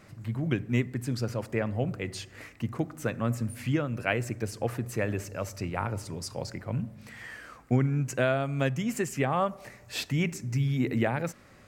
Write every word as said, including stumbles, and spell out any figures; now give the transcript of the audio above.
gegoogelt, nee, beziehungsweise auf deren Homepage geguckt, seit neunzehnhundertvierunddreißig das offiziell das erste Jahreslos rausgekommen. Und ähm, dieses Jahr steht die Jahres